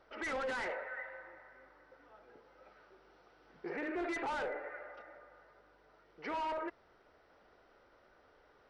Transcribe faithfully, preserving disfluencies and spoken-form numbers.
भी हो जाए, जिंदगी भर जो आपने